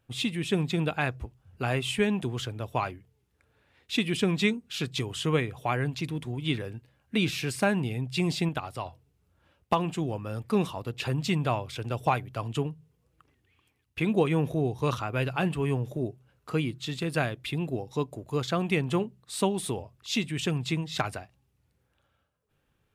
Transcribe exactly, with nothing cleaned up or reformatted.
戏剧圣经的 app 来宣读神的话语。戏剧圣经是九十位华人基督徒艺人历时三年精心打造，帮助我们更好地沉浸到神的话语当中。苹果用户和海外的安卓用户可以直接在苹果和谷歌商店中搜索戏剧圣经下载。